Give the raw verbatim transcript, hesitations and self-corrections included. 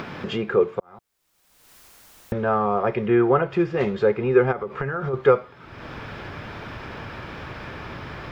G-code file. And uh, I can do one of two things. I can either have a printer hooked up